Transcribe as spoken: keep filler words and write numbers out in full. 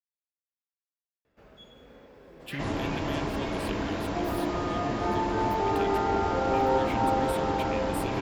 Chief in-demand focus areas with supreme local growth potential, operations, research, and decision